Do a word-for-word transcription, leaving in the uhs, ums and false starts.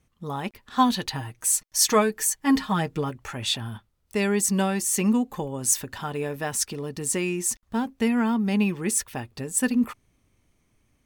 like heart attacks, strokes, and high blood pressure. There is no single cause for cardiovascular disease, but there are many risk factors that increase